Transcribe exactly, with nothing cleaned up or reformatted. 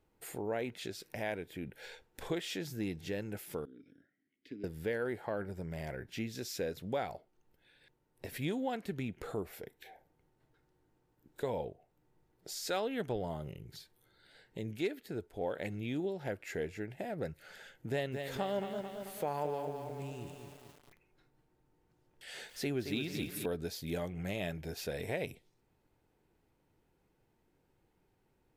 self-righteous attitude pushes the agenda further to the very heart of the matter. Jesus says, well, if you want to be perfect, go, sell your belongings, and give to the poor, and you will have treasure in heaven. Then, then come, come follow me. See, it was, it was easy, easy for this young man to say, hey,